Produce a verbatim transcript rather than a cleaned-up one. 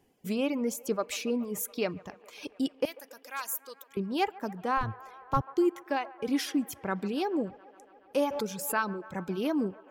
уверенности в общении с кем-то. И это как раз тот пример, когда попытка решить проблему, эту же самую проблему,